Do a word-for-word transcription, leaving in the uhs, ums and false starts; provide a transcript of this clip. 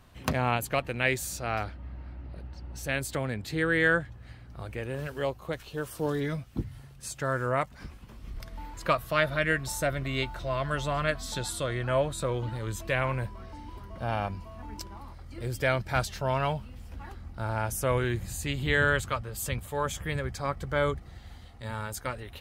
Uh, it's got the nice uh, sandstone interior. I'll get in it real quick here for you. Start her up. It's got five hundred seventy-eight kilometers on it, just so you know. So it was down, um, it was down past Toronto. Uh, so you can see here, it's got the Sync four screen that we talked about. Uh, it's got your